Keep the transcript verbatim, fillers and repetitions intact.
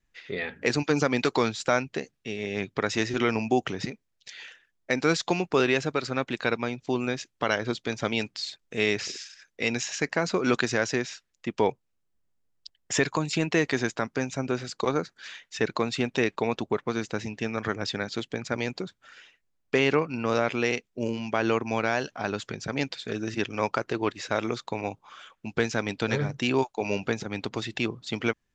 Bien. Es un pensamiento constante, eh, por así decirlo, en un bucle, ¿sí? Entonces, ¿cómo podría esa persona aplicar mindfulness para esos pensamientos? Es, en ese caso, lo que se hace es, tipo, ser consciente de que se están pensando esas cosas, ser consciente de cómo tu cuerpo se está sintiendo en relación a esos pensamientos, pero no darle un valor moral a los pensamientos, es decir, no categorizarlos como un pensamiento negativo, como un pensamiento positivo, simplemente.